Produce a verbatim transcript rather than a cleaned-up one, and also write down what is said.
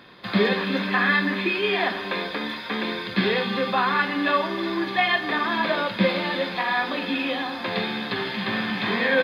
Christmas time is here. Everybody knows there's not a better time of year.